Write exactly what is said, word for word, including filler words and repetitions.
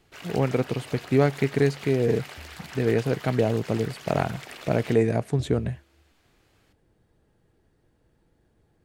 O en retrospectiva, ¿qué crees que deberías haber cambiado tal vez para, para que la idea funcione?